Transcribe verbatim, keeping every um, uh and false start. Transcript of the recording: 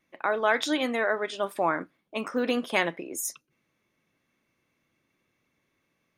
are largely in their original form, including canopies.